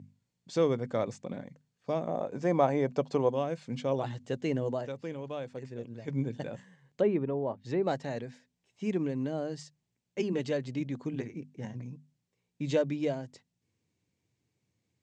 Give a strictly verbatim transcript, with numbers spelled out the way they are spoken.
بسبب الذكاء الاصطناعي. فزي ما هي بتقتل وظائف إن شاء الله تعطينا وظائف تعطينا وظائف بإذن الله. طيب نواف، زي ما تعرف كثير من الناس أي مجال جديد يكون له يعني إيجابيات